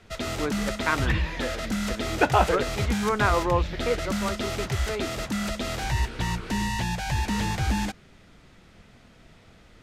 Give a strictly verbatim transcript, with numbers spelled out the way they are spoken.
was a cannon. No. You just run out of roles for kids, that's why I jump into trees.